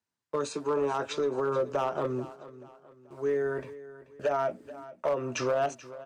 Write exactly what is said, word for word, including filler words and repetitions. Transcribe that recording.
or Sabrina actually wear that um weird that um dress